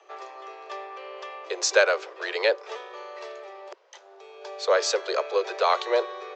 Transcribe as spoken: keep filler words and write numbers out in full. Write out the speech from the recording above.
instead of reading it. So I simply upload the document